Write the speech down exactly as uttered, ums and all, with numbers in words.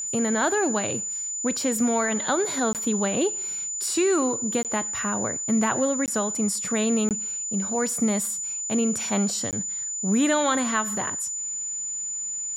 in another way, which is more an unhealthy way to get that power. And that will result in straining, in hoarseness, and in tension. We don't want to have that.